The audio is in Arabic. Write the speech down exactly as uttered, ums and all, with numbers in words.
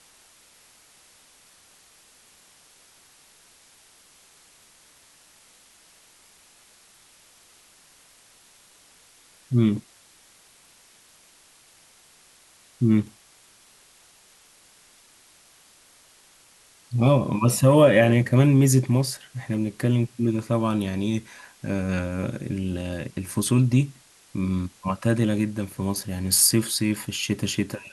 مم. مم. اه بس هو يعني كمان ميزة مصر احنا بنتكلم كل ده طبعا يعني ايه، آه ال- الفصول دي مم، معتدلة جدا في مصر، يعني الصيف صيف الشتاء شتاء.